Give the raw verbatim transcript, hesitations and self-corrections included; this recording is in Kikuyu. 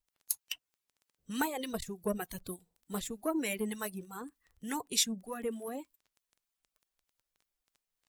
Maya nĩ macungwa matatũ. Macungwa merĩ nĩ magima, no icungwa rĩmwe